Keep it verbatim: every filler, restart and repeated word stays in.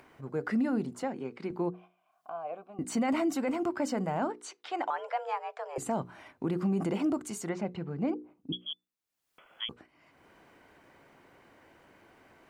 보고요. 금요일이죠. 예, 그리고 아, 여러분 지난 한 주간 행복하셨나요? 치킨 언급량을 통해서 우리 국민들의 행복 지수를 살펴보는